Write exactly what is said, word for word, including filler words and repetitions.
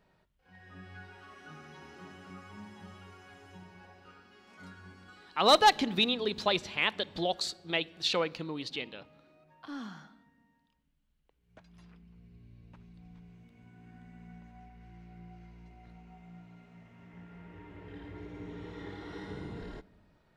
I love that conveniently placed hat that blocks make showing Kamui's gender. Ah.